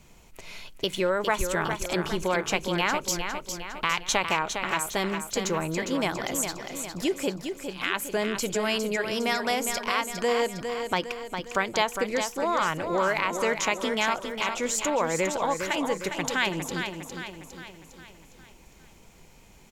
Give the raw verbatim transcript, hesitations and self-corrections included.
If you're a, if restaurant, you're a restaurant and people are checking, people are out, checking out, at checkout, check ask them ask to join your email list. list. You could you could ask them to join your email list at the like like front desk of your salon, or as they're checking out at your store. There's all kinds of different times.